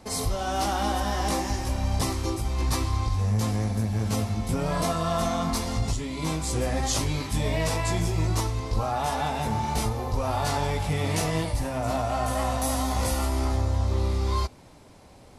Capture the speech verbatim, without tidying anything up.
That you dare to, why, why can't I?